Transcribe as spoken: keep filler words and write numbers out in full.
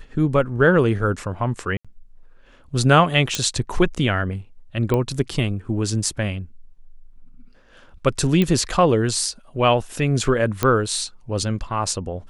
who but rarely heard from Humphrey, was now anxious to quit the army and go to the king who was in Spain. But to leave his colors while things were adverse was impossible,